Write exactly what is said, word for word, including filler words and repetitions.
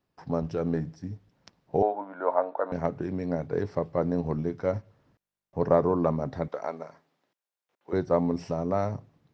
phumantsha metsi ho ho bile ho nkwa mehato e mengata e fapaneng ho leka ho rarolla mathata ana. Ho etsa mohlala,